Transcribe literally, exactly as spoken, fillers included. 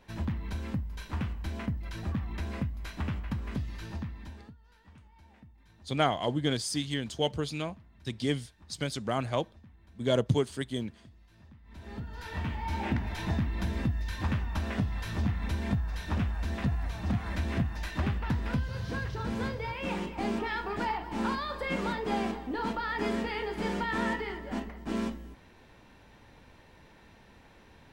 So now, are we going to sit here in twelve personnel to give Spencer Brown help? We got to put freaking...